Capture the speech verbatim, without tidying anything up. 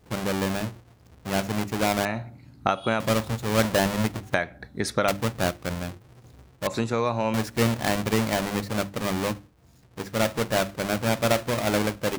Phone कर लेना है। यहाँ से नीचे जाना है, आपको यहाँ पर ऑप्शन होगा डायनेमिक इफेक्ट, इस पर आपको टैप करना है। ऑप्शन होगा home screen anchoring animation after unlock, इस पर आपको टैप करना है। तो यहाँ पर आपको अलग अलग तरीके